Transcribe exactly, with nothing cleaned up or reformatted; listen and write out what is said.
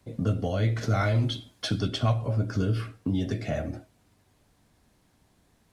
The boy climbed to the top of a cliff near the camp.